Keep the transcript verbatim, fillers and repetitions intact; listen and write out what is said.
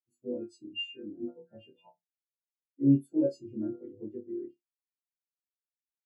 出寝室门口开始跑，因为出了寝室门口以后就会有